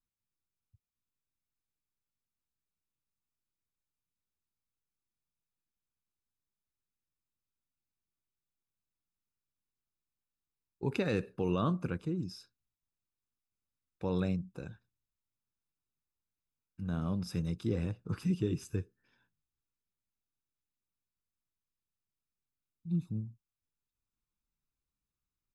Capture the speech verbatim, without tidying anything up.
O que é? Polantra? Que é isso? Polenta. Não, não sei nem o que é. O que que é isso? Uhum.